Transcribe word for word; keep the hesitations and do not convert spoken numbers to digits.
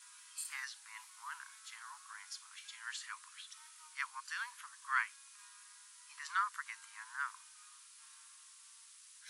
He has been one of General Grant's most generous helpers, yet while doing for the great, he does not forget the unknown.